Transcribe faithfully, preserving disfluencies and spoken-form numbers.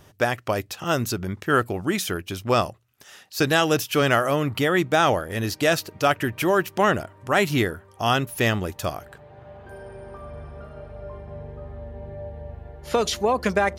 backed by tons of empirical research as well. So now let's join our own Gary Bauer and his guest, Doctor George Barna, right here on Family Talk. Folks, welcome back